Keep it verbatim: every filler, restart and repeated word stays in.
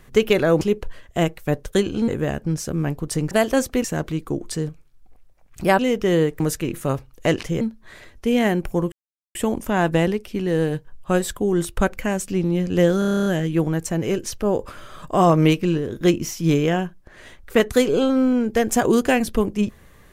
Det gælder jo klip af kvadrillen i verden, som man kunne tænke valgt at spille sig at blive god til. Jeg er lidt øh, måske for alt her. Det er en produktion fra Vallekilde Højskoles podcastlinje, lavet af Jonathan Elsborg og Mikkel Riis Jæger. Kvadrillen, den tager udgangspunkt i